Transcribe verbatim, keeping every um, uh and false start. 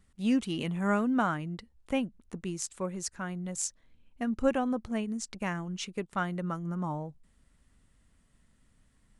Beauty in her own mind thanked the Beast for his kindness, and put on the plainest gown she could find among them all.